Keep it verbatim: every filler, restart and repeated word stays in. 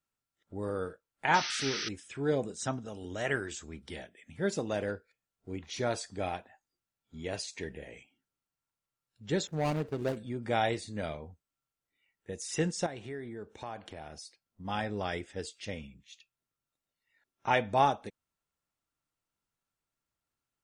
We're absolutely thrilled at some of the letters we get. And here's a letter we just got yesterday. Just wanted to let you guys know that since I hear your podcast, my life has changed. I bought the